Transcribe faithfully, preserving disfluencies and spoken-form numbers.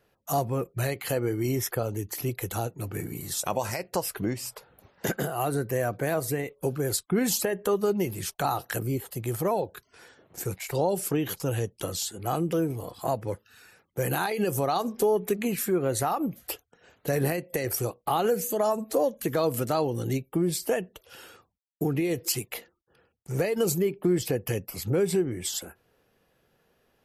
Aber man hat keinen Beweis gehabt, jetzt liegt halt noch Beweis. Aber hat er es gewusst? Also der Herr Berset, ob er es gewusst hat oder nicht, ist gar keine wichtige Frage. Für die Strafrichter hat das eine andere Frage. Aber wenn einer verantwortlich ist für ein Amt, dann hat er für alles Verantwortung, auch für das, was er nicht gewusst hat. Und jetzt, wenn er es nicht gewusst hat, hätte er es müssen wissen.